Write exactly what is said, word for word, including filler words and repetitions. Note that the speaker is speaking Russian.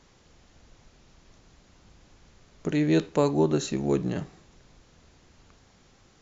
привет погода сегодня